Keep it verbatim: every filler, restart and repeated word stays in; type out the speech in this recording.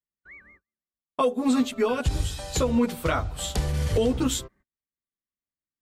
Alguns antibióticos são muito fracos, outros